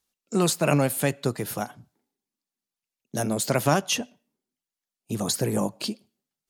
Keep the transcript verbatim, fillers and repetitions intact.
lo strano effetto che fa. La nostra faccia, i vostri occhi,